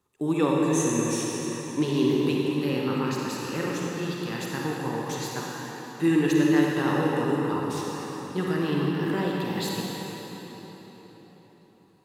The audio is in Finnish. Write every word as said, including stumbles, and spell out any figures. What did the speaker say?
Ujo kysymys, mihin Pikku Teema vastasi, erosi kiihkeästä rukouksesta, pyynnöstä täyttää outo lupaus, joka niin räikeästi